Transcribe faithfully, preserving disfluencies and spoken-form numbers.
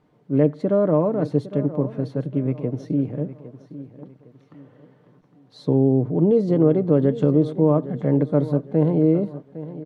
Lecturer और assistant professor की vacancy है। सो उन्नीस जनवरी दो हज़ार चौबीस को आप अटेंड कर सकते हैं ये